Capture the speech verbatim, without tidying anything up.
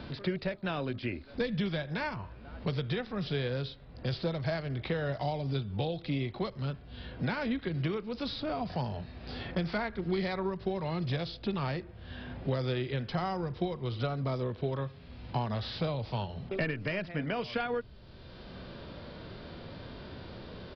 to technology. They do that now, but the difference is, instead of having to carry all of this bulky equipment, now you can do it with a cell phone. In fact, we had a report on just tonight where the entire report was done by the reporter on a cell phone. An advancement, Mel Shower.